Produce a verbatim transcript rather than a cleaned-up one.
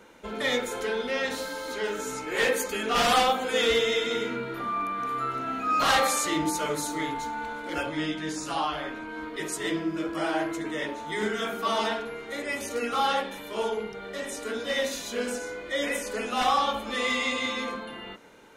It's delicious, it's lovely. Life seems so sweet that we decide it's in the bag to get unified. It is delightful, it's delicious, it's lovely.